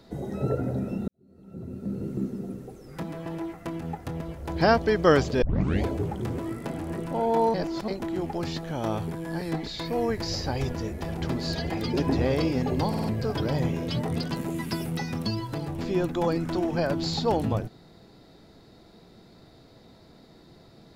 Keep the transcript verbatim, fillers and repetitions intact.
Happy birthday! Oh, thank you, Bushka. I am so excited to spend the day in Monterey. We are going to have so much.